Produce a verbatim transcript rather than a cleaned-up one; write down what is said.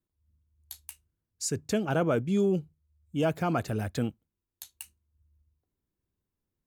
Sittin a raba biyu ya kama talatin.